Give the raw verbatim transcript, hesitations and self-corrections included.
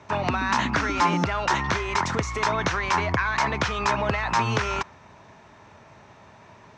On my credit, don't get it twisted or dreaded. I am the king and will not be it.